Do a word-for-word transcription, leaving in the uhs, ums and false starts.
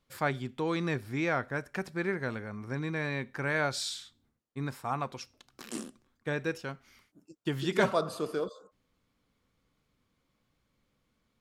φαγητό είναι βία, κάτι, κάτι περίεργα έλεγαν. Δεν είναι κρέας, είναι θάνατος, κάτι τέτοια. Και βγήκα... Τι απάντησε ο Θεός?